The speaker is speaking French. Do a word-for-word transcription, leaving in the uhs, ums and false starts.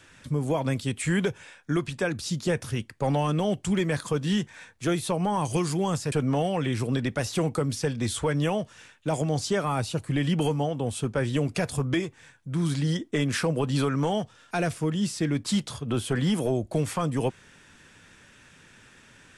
voire d'inquiétude, l'hôpital psychiatrique. Pendant un an, tous les mercredis, Joyce Orman a rejoint cet événement, les journées des patients comme celles des soignants. La romancière a circulé librement dans ce pavillon quatre B, douze lits et une chambre d'isolement. À la folie, c'est le titre de ce livre, aux confins du repas.